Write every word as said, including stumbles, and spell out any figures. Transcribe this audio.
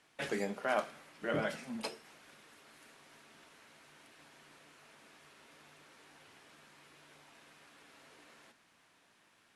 Again, crap. Be right back.